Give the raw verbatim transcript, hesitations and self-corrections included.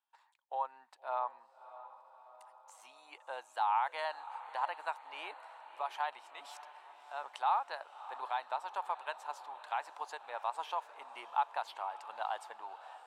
Und ähm, sie äh, sagen, da hat er gesagt, nee, wahrscheinlich nicht. Äh, klar, der, wenn du rein Wasserstoff verbrennst, hast du dreißig Prozent mehr Wasserstoff in dem Abgasstrahl drin, als wenn du